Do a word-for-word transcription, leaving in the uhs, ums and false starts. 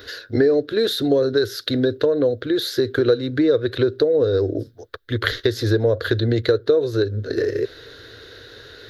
Mais en plus, moi, ce qui m'étonne en plus, c'est que la Libye, avec le temps, euh, ou plus précisément après deux mille quatorze,